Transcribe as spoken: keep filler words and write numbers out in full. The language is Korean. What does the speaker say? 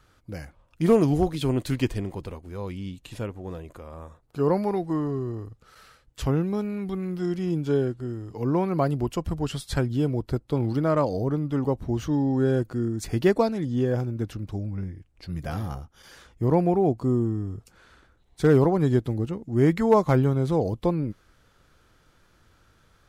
네. 이런 의혹이 저는 들게 되는 거더라고요. 이 기사를 보고 나니까. 여러모로 그 젊은 분들이 이제 그 언론을 많이 못 접해 보셔서 잘 이해 못했던 우리나라 어른들과 보수의 그 세계관을 이해하는데 좀 도움을 줍니다. 여러모로 그 제가 여러 번 얘기했던 거죠. 외교와 관련해서 어떤